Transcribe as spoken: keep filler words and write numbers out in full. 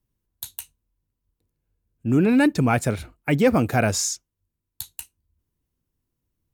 Nunannen tumatir a gefen karas.